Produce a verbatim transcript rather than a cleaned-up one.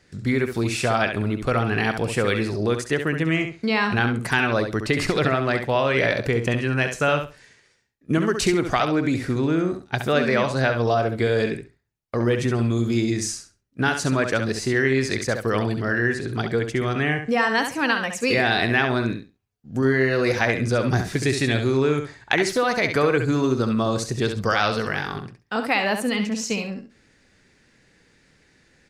beautifully shot, and when you put on an Apple show, it just looks different to me. Yeah. And I'm kind of like particular on like quality. I pay attention to that stuff. Number two would probably be Hulu. I feel like they also have a lot of good original movies. Not so much on the series, except for Only Murders is my go-to on there. Yeah, and that's coming out next week. Yeah, and that one really heightens up my position of Hulu. I just feel like I go to Hulu the most to just browse around. Okay, that's an interesting...